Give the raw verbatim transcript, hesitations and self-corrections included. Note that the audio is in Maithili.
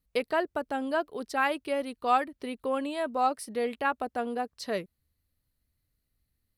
एकल पतंगक ऊँचाई के रिकॉर्ड त्रिकोणीय बॉक्स डेल्टा पतंगक छै।